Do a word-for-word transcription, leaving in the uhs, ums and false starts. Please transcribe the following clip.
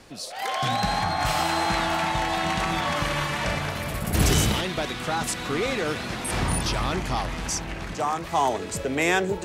Designed by the craft's creator, John Collins. John Collins, the man who